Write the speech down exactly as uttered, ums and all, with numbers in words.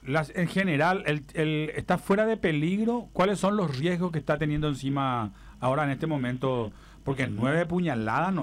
Las, en general, el, el, ¿está fuera de peligro? ¿Cuáles son los riesgos que está teniendo encima ahora en este momento? Porque nueve puñaladas no